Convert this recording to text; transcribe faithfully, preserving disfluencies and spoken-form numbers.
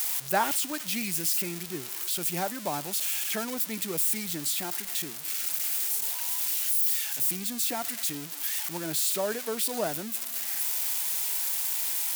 That's what Jesus came to do. So if you have your Bibles, turn with me to Ephesians chapter two. Ephesians chapter two, and we're going to start at verse eleven.